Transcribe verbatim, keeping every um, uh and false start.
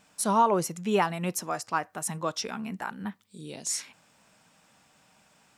Jos sä haluisit vielä, niin nyt sä voisit laittaa sen gochujangin tänne. Yes.